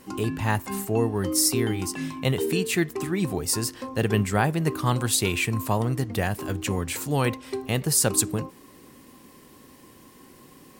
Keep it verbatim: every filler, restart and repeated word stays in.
A Path Forward series, and it featured three voices that have been driving the conversation following the death of George Floyd and the subsequent